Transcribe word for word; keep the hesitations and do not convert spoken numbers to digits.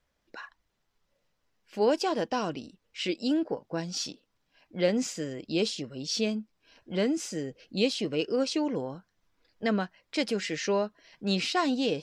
吧。佛教的道理是因果关系，人死也许为仙，人死也许为阿修罗。那么这就是说，你善业